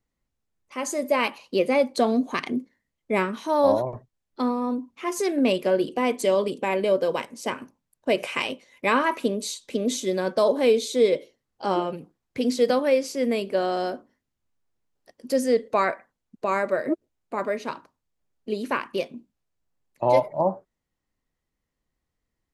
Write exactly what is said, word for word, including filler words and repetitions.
它是在也在中环，然后哦，嗯，它是每个礼拜只有礼拜六的晚上会开，然后它平时平时呢都会是嗯，平时都会是那个就是 bar barber barber shop 理发店。哦哦，